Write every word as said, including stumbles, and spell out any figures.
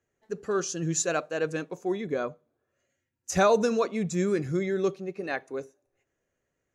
the person who set up that event before you go. Tell them what you do and who you're looking to connect with.